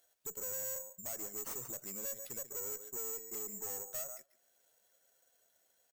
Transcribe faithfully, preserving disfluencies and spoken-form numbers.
he probado varias veces. La primera vez que la probé fue en Bogotá,